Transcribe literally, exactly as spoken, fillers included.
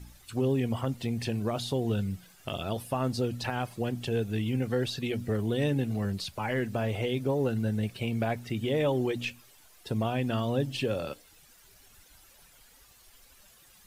William Huntington Russell and uh, Alfonso Taft went to the University of Berlin and were inspired by Hegel, and then they came back to Yale, which, to my knowledge, uh,